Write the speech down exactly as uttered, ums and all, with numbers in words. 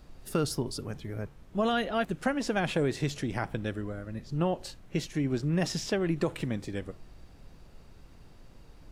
First thoughts that went through your head? Well, I, I, the premise of our show is history happened everywhere, and it's not history was necessarily documented everywhere.